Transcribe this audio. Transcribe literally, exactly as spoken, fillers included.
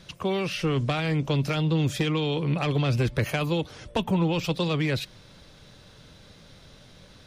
Va encontrando un cielo algo más despejado, poco nuboso todavía.